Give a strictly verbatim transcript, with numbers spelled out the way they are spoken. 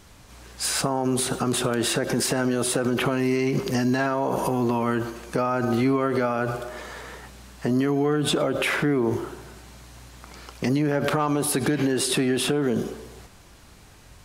Psalms, I'm sorry, Second Samuel seven twenty-eight. And now, O Lord God, you are God, and your words are true, and you have promised the goodness to your servant.